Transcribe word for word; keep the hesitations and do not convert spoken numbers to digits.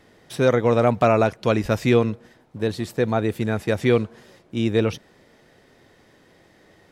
Ustedes recordarán para la actualización del sistema de financiación y de los